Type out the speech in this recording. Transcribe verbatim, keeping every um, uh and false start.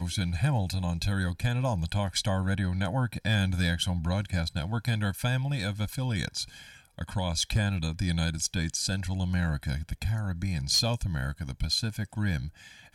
in Hamilton, Ontario, Canada on the Talkstar Radio Network and the X Zone Broadcast Network, and our family of affiliates across Canada, the United States, Central America, the Caribbean, South America, the Pacific Rim,